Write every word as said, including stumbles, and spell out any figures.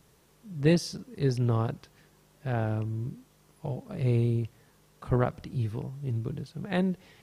this is not um, a corrupt evil in Buddhism. And